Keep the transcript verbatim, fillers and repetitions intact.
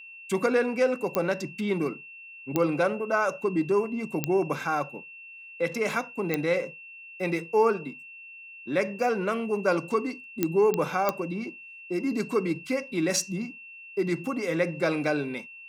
cukalel ngel koko nati piindol ngol ganduɗa koɓi dowɗi ko goobo haako ete hakkunde nde e nde olɗi leggal nangungal koɓi ɗi goobo haako ɗi e ɗiɗi koɓi keɗɗi lesɗi e ɗi puɗi e leggal ngal ne